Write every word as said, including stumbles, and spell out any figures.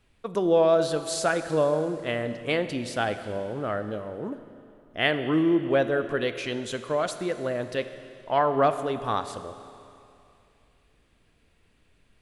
of the laws of cyclone and anticyclone are known, and rude weather predictions across the Atlantic are roughly possible.